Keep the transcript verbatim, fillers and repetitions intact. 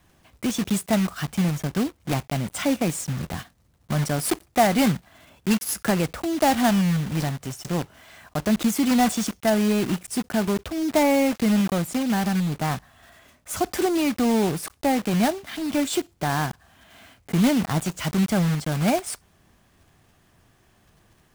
뜻이 비슷한 것 같으면서도 약간의 차이가 있습니다. 먼저 숙달은 익숙하게 통달함이란 뜻으로 어떤 기술이나 지식 따위에 익숙하고 통달되는 것을 말합니다. 서투른 일도 숙달되면 한결 쉽다. 그는 아직 자동차 운전에